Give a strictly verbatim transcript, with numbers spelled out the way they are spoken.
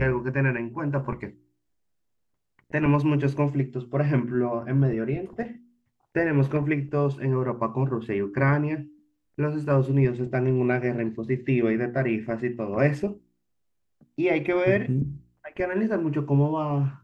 algo que tener en cuenta porque tenemos muchos conflictos, por ejemplo, en Medio Oriente. Tenemos conflictos en Europa con Rusia y Ucrania. Los Estados Unidos están en una guerra impositiva y de tarifas y todo eso. Y hay que ver, Ujú. hay que analizar mucho cómo va